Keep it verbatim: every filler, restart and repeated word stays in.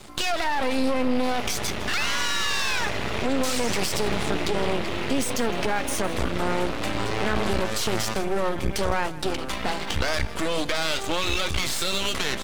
Get out of here next. Ah! We weren't interested in forgetting. He still got something, man. And I'm gonna chase the world until I get it back. Back row guys, one lucky son of a bitch.